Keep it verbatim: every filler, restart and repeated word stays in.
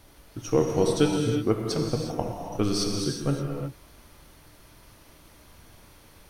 The tour of hosted whipped some popcorn for the subsequent